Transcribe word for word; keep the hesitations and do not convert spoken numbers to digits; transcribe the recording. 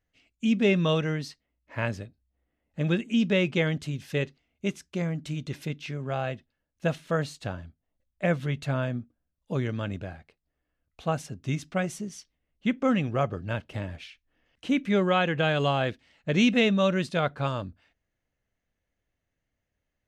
eBay Motors has it. And with eBay Guaranteed Fit, it's guaranteed to fit your ride the first time, every time, or your money back. Plus, at these prices, you're burning rubber, not cash. Keep your ride or die alive at ebay motors dot com.